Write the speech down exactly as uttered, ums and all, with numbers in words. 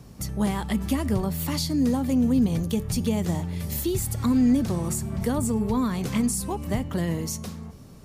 where a gaggle of fashion-loving women get together, feast on nibbles, guzzle wine and swap their clothes.